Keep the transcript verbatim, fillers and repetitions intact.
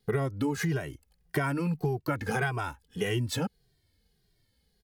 र दोषीलाई कानुनको कठघरामा ल्याइन्छ?